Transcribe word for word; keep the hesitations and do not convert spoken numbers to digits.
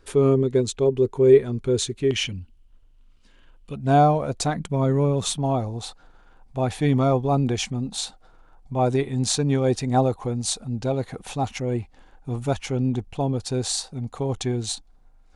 firm against obloquy and persecution. But now, attacked by royal smiles, by female blandishments, by the insinuating eloquence and delicate flattery of veteran diplomatists and courtiers,